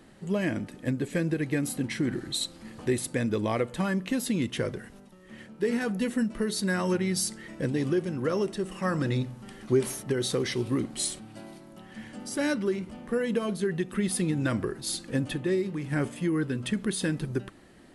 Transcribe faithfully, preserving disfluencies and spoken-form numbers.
land and defend it against intruders. They spend a lot of time kissing each other. They have different personalities and they live in relative harmony with their social groups. Sadly, prairie dogs are decreasing in numbers, and today we have fewer than two percent of the